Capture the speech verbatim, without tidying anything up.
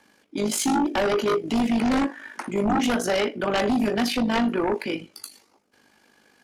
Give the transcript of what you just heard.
Il signe avec les Devils du New Jersey dans la Ligue nationale de hockey.